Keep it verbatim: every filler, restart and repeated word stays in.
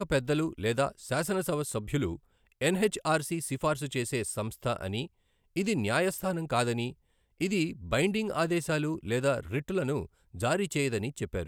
పెద్దలు లేదా శాసనసభ సభ్యులు ఎన్హెచ్ఆర్సి సిఫార్సు చేసే సంస్థ అని, ఇది న్యాయస్థానం కాదని, ఇది బైండింగ్ ఆదేశాలు లేదా రిట్ లను జారీ చేయదని చెప్పారు.